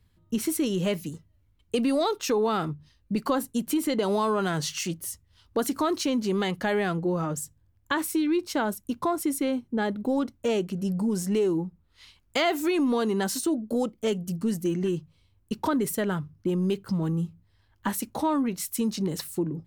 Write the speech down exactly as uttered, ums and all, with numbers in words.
e see say e heavy. E be wan throw am because e think say dem wan run am street, but e can't change im mind carry am go house. As e reach house, e come see say na gold egg the goose lay o. Every morning na so so gold egg the goose dey lay. E come dey sell am, dey make money. As e come reach, stinginess follow.